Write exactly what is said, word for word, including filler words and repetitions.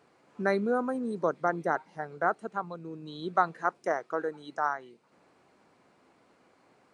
ในเมื่อไม่มีบทบัญญัติแห่งรัฐธรรมนูญนี้บังคับแก่กรณีใด